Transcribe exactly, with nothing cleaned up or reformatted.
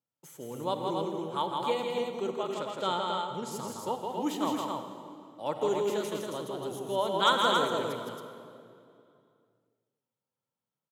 Phone वापरून हांव cab book करपाक शकतां म्हूण सामको खूश हांव. ऑटो रिक्षा सोंसपाचो हुस्को ना जालो ह्या वेळी.